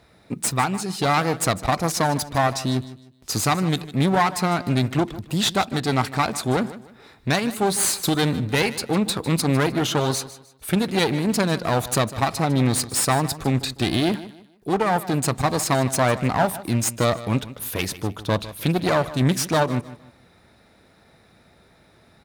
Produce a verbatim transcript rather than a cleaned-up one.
zwanzig Jahre Zapata Sounds Party, zusammen mit Miwata in den Club Die Stadtmitte nach Karlsruhe. Mehr Infos zu dem Date und unseren Radioshows findet ihr im Internet auf zapata Sounds punkt de oder auf den Zapata Sound Seiten auf Insta und Facebook. Dort findet ihr auch die Mixcloud und